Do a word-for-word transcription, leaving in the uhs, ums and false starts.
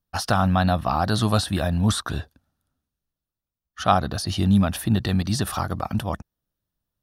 Was da an meiner Wade sowas wie ein Muskel? Schade, dass sich hier niemand findet, der mir diese Frage beantworten